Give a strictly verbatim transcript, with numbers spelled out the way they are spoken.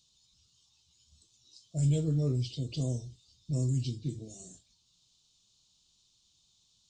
I never noticed how tall Norwegian people are.